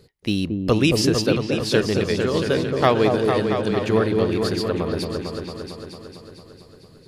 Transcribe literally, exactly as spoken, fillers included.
the belief system of certain individuals, and probably the, the majority belief system on this planet.